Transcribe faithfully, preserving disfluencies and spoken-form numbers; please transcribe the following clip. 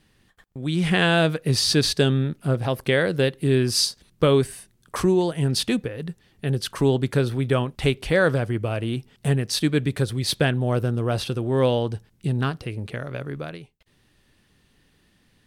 We have a system of healthcare that is both cruel and stupid. And it's cruel because we don't take care of everybody. And it's stupid because we spend more than the rest of the world in not taking care of everybody.